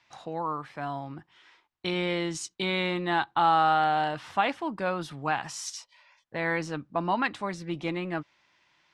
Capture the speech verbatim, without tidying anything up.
horror film is in uh, Fievel Goes West. There is a, a moment towards the beginning of